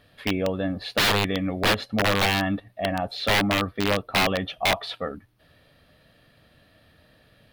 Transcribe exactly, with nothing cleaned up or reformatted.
field and studied in Westmoreland and at Somerville College, Oxford.